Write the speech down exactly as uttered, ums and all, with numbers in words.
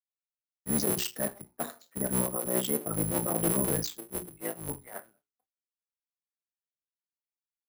Eisenstadt est particulièrement ravagée par les bombardements de la Seconde Guerre mondiale.